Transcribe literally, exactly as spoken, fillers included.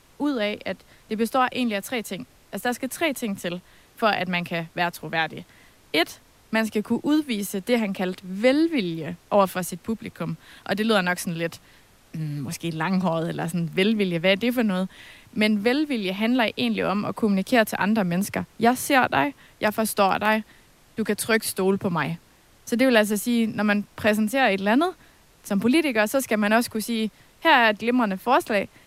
ud af, at det består egentlig af tre ting. Altså, der skal tre ting til, for at man kan være troværdig. Et, man skal kunne udvise det, han kaldte velvilje over for sit publikum. Og det lyder nok sådan lidt, mm, måske langhåret, eller sådan velvilje. Hvad er det for noget? Men velvilje handler egentlig om at kommunikere til andre mennesker. Jeg ser dig, jeg forstår dig, du kan trygt stole på mig. Så det vil altså sige, når man præsenterer et eller andet som politiker, så skal man også kunne sige, her er et glimrende forslag,